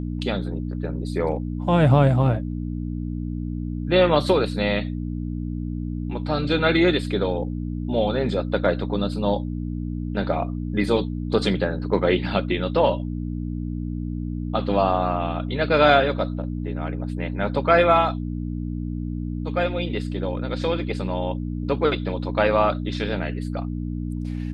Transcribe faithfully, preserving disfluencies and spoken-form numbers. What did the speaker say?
キアンズに行ってたんですよ。はいはいはい。で、まあそうですね。もう単純な理由ですけど、もう年中あったかい常夏の、なんか、リゾート地みたいなとこがいいなっていうのと、あとは、田舎が良かったっていうのはありますね。なんか都会は、都会もいいんですけど、なんか正直その、どこ行っても都会は一緒じゃないですか。